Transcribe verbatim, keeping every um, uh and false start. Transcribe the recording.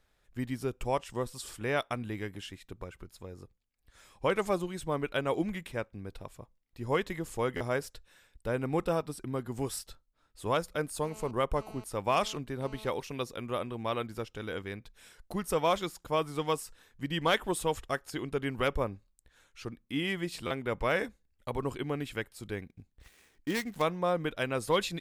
Wie diese Torch versus. Flair-Anlegergeschichte beispielsweise. Heute versuche ich es mal mit einer umgekehrten Metapher. Die heutige Folge heißt Deine Mutter hat es immer gewusst. So heißt ein Song von Rapper Kool Savas und den habe ich ja auch schon das ein oder andere Mal an dieser Stelle erwähnt. Kool Savas ist quasi sowas wie die Microsoft-Aktie unter den Rappern. Schon ewig lang dabei, aber noch immer nicht wegzudenken. Irgendwann mal mit einer solchen